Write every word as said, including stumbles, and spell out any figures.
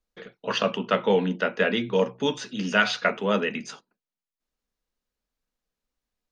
osatutako unitateari gorputz ildaskatua deritzo.